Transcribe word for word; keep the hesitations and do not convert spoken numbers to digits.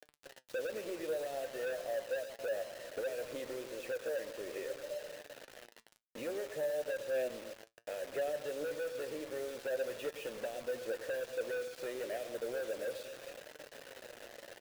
So let me give you an idea of what uh, the writer of Hebrews is referring to here. You recall that when uh, God delivered the Hebrews out of Egyptian bondage across the Red Sea and out into the wilderness,